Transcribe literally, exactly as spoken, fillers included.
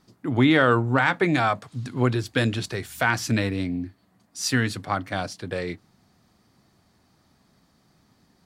We are wrapping up what has been just a fascinating series of podcasts today.